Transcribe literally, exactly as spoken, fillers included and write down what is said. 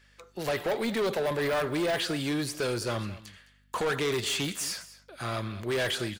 like what we do at the lumberyard, we actually use those um, corrugated sheets. Um, we actually